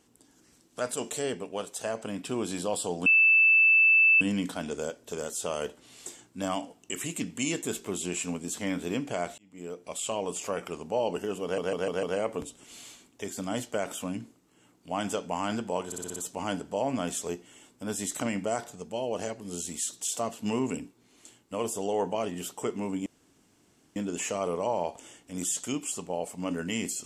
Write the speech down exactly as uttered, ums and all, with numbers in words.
That's okay, but what's happening too is he's also leaning kind of that to that side. Now, if he could be at this position with his hands at impact, he'd be a, a solid striker of the ball. But here's what, what, what, what happens. Takes a nice backswing, winds up behind the ball, gets behind the ball nicely. Then as he's coming back to the ball, what happens is he stops moving. Notice the lower body just quit moving into the shot at all, and he scoops the ball from underneath.